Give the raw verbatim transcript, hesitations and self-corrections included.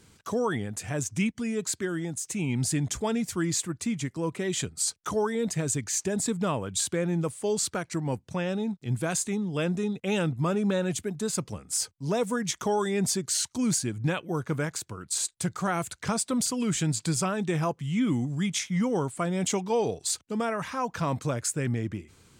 Corient has deeply experienced teams in twenty-three strategic locations. Corient has extensive knowledge spanning the full spectrum of planning, investing, lending, and money management disciplines. Leverage Corient's exclusive network of experts to craft custom solutions designed to help you reach your financial goals, no matter how complex they may be.